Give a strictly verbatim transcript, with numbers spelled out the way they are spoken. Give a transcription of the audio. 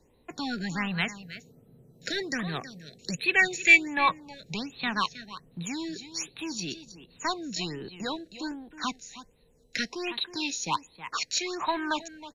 ありがとうございます。今度の一番線の電車はじゅうしちじさんじゅうよんぷん発各駅停車府中本町